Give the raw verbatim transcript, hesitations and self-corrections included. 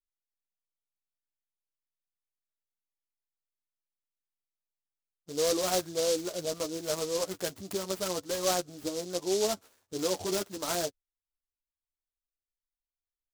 اللي هو الواحد ل- لما بي- لما بيروح الكانتين كده مثلا وتلاقي واحد من زمايلنا جوه اللي هو خد هات لي معاك.